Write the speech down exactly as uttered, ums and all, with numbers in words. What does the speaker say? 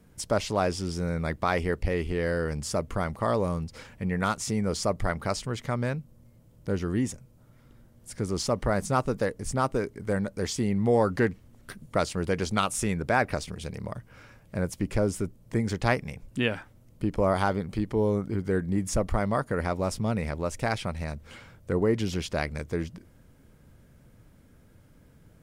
specializes in like buy here, pay here, and subprime car loans, and you're not seeing those subprime customers come in, there's a reason. It's because those subprime. It's not that they're. It's not that they're. They're seeing more good customers. They're just not seeing the bad customers anymore, and it's because the things are tightening. Yeah, people are having people who their need subprime market or have less money, have less cash on hand. Their wages are stagnant. There's